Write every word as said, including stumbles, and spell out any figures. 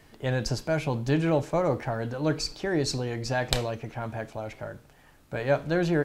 And it's a special digital photo card that looks curiously exactly like a compact flash card. But yep, there's your